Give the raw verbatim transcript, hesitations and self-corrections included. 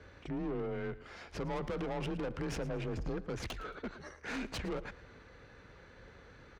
Lui, euh, ça m'aurait pas dérangé de l'appeler Sa Majesté, parce que, tu vois...